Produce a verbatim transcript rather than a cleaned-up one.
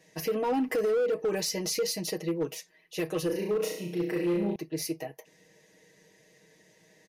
Afirmaven que Déu era pura essència sense atributs, ja que els atributs implicarien multiplicitat.